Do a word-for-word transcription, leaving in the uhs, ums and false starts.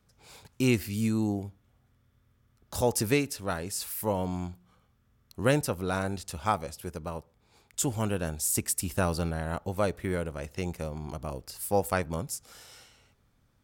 if you cultivate rice from rent of land to harvest with about two hundred sixty thousand naira over a period of, I think, um, about four or five months,